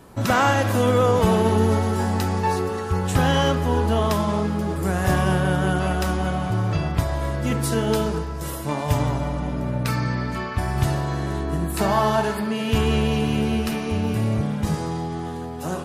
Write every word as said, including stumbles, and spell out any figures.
Like a rose trampled on the ground, you took the fall and thought of me.